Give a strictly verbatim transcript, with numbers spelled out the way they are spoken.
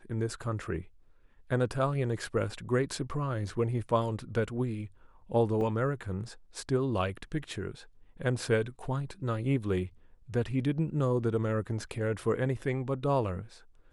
in this country. An Italian expressed great surprise when he found that we, although Americans, still liked pictures, and said quite naively that he didn't know that Americans cared for anything but dollars.